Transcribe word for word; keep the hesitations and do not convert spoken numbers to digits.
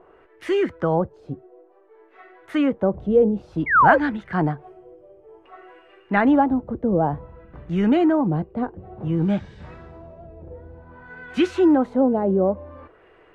つゆと落ち、つゆと消えにし我が身かな。なにわのことは夢のまた夢。自身の生涯を